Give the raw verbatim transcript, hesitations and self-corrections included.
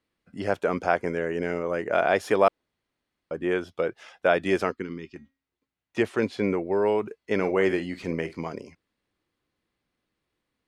you have to unpack in there, you know, like, I I see a lot of ideas, but the ideas aren't gonna make a difference in the world in a way that you can make money.